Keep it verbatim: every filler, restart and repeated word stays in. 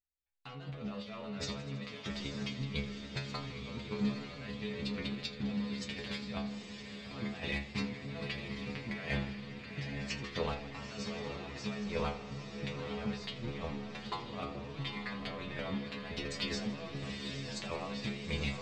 Она продолжала названивать Екатерину Дмитриевну. Надеюсь, полностью раздел. Ванная. Она звонила. Я воспринял. Контролером на детский сад. Не оставалось времени.